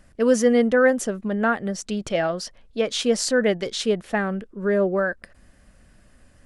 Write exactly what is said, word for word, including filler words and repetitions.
It was an endurance of monotonous details, yet she asserted that she had found real work.